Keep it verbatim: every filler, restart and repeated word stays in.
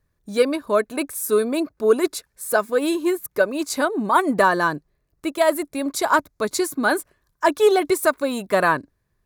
ییٚمہ ہوٹلٕکۍ سومنگ پولٕچ صفٲیی ہنٛز کٔمی چھےٚ من ڈالان تکیاز تم چھ اتھ پٔچھس منٛز اکی لٹہِ صفٲیی کران۔